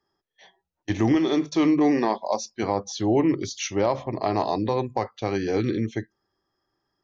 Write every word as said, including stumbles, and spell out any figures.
Die Lungenentzündung nach Aspiration ist schwer von einer anderen bakteriellen Infektion